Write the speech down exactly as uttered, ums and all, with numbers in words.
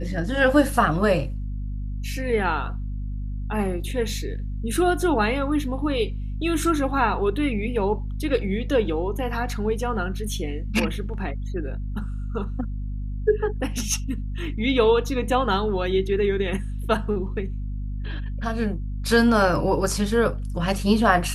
是，就是会反胃。是呀，哎，确实，你说这玩意儿为什么会？因为说实话，我对鱼油这个鱼的油，在它成为胶囊之前，我是不排斥的。但是鱼油这个胶囊，我也觉得有点反胃。它是真的，我我其实我还挺喜欢吃。